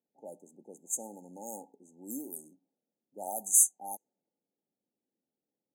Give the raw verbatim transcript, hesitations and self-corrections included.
collectors, because the Sermon on the Mount is really God's act